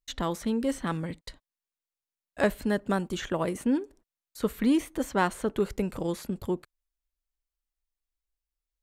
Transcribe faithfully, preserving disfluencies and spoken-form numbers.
Stauseen gesammelt. Öffnet man die Schleusen, so fließt das Wasser durch den großen Druck.